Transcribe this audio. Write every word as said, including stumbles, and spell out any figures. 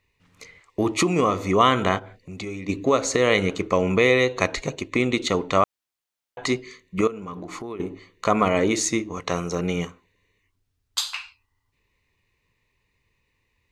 Uchumi wa viwanda ndio ilikuwa sera yenye kipaumbele katika kipindi cha utawala wa John Magufuli kama rais wa Tanzania.